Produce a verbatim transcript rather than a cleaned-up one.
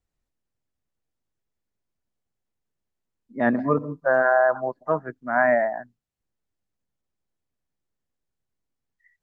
يعني برضه انت متفق معايا يعني.